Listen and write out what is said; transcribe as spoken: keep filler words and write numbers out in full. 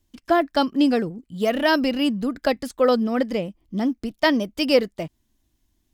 ಫ್ಲಿಪ್‌ಕಾರ್ಟ್ ಕಂಪ್ನಿಗಳು ಯರ್ರಾಬಿರ್ರಿ ದುಡ್ಡ್ ಕಟ್ಟಿಸ್ಕೊಳೋದ್ ನೋಡುದ್ರೆ ನಂಗ್ ಪಿತ್ತ ನೆತ್ತಿಗೇರುತ್ತೆ.